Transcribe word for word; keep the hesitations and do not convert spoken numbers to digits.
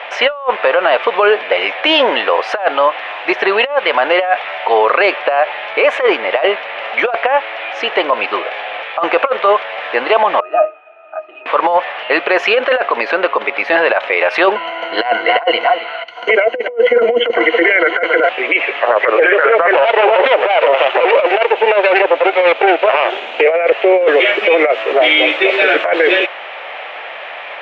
La Federación Peruana de Fútbol del Team Lozano distribuirá de manera correcta ese dineral. Yo acá sí tengo mis dudas, aunque pronto tendríamos novedades. Así informó el presidente de la Comisión de Competiciones de la Federación, Lander Aleman. Mira, no te puedo decir mucho porque sería adelantarte las primicias. Ajá, pero yo creo que el martes, claro, el martes es una galería por proyecto de prensa que va a dar todos los, todas las, las, las principales